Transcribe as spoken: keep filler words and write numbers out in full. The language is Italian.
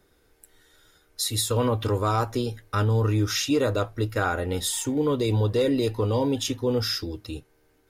Si sono trovati a non riuscire ad applicare nessuno dei modelli economici conosciuti.